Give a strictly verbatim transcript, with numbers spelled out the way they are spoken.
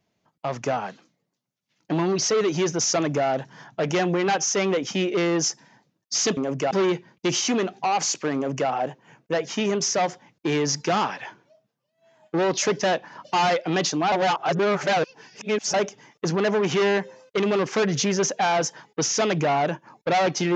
of God. And when we say that he is the Son of God, again, we're not saying that he is simply of God, simply the human offspring of God, that he himself is God. A little trick that I mentioned last while, it's like is whenever we hear anyone refer to Jesus as the Son of God, what I like to do